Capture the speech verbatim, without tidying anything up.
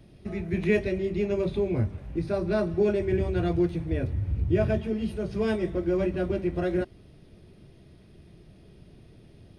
Бюджета ни единого суммы и создаст более миллиона рабочих мест. Я хочу лично с вами поговорить об этой программе.